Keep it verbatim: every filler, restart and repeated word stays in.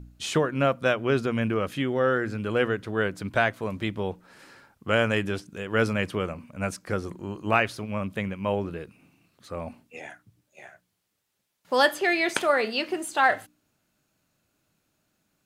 shorten up that wisdom into a few words and deliver it to where it's impactful and people, then they just, it resonates with them. And that's because life's the one thing that molded it. So, yeah, yeah. Well, let's hear your story. You can start